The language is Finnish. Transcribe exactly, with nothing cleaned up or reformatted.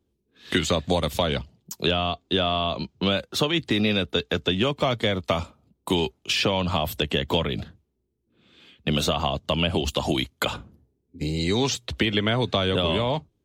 Kyllä sä oot vuoden faija. Ja, ja me sovittiin niin, että, että joka kerta, kun Sean Huff tekee korin, niin me saadaan ottaa mehusta huikka. Niin just, pillimehu tai joku, joo. joo.